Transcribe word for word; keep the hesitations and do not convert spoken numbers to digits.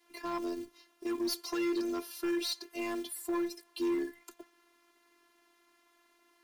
common. It was played in the first and fourth gear.